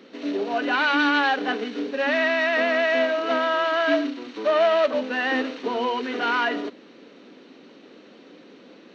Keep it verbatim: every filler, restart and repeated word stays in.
O olhar das estrelas, todo perfume das